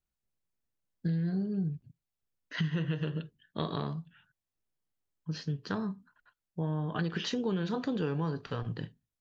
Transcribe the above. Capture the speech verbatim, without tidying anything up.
음, 어, 어. 어, 진짜? 와, 아니, 그 친구는 산 탄지 얼마나 됐다는데?